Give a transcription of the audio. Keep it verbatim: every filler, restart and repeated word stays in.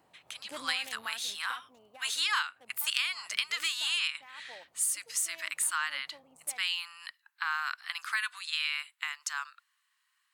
Can you believe that we're here? We're here! It's the end! End of the year! Super, super excited. It's been uh, an incredible year, and um,